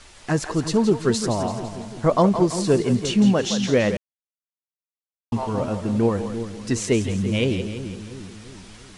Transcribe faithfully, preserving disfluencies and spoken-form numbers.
As Clotilda foresaw, her uncle stood in too much dread of the Emperor of the North to say him nay.